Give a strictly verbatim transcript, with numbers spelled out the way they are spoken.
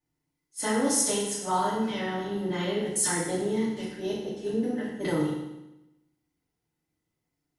Several states voluntarily united with Sardinia to create the Kingdom of Italy.